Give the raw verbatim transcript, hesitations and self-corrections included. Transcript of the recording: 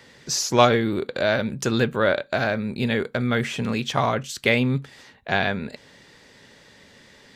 slow, um, deliberate, um, you know, emotionally charged game. Um,